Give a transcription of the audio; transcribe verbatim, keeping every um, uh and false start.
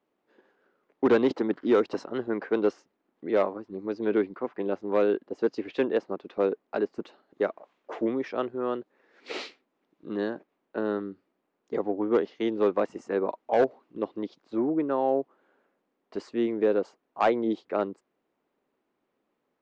Oder nicht, damit ihr euch das anhören könnt, das, ja, weiß nicht, muss ich mir durch den Kopf gehen lassen, weil das wird sich bestimmt erstmal total, alles total, ja, komisch anhören, ne, ähm, ja, worüber ich reden soll, weiß ich selber auch noch nicht so genau, deswegen wäre das eigentlich ganz